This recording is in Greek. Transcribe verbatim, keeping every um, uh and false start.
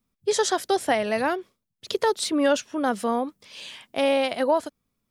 Ίσως αυτό θα έλεγα. Κοιτάω τις σημειώσεις που να δω. Ε, εγώ θα